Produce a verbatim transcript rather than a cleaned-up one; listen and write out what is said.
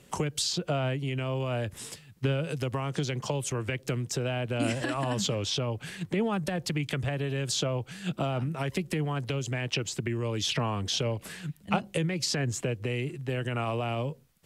quips, uh, you know, uh, the the Broncos and Colts were victim to that uh, also. So they want that to be competitive. So um, I think they want those matchups to be really strong. So uh, it makes sense that they they're going to allow